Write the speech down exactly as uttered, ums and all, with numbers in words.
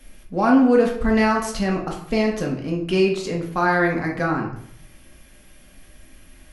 One would have pronounced him a phantom engaged in firing a gun.